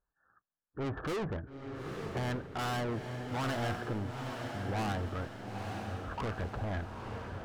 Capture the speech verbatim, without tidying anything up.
He's freezing. And I want to ask him why, but of course I can't.